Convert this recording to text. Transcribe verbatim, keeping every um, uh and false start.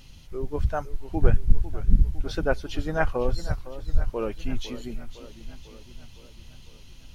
به او گفتم خوبه. دوست دستو چیزی نخواست؟ خوراکی چیزی؟